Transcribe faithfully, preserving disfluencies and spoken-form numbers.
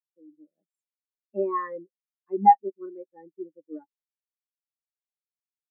Sam Harris. And I met with one of my friends who was a director.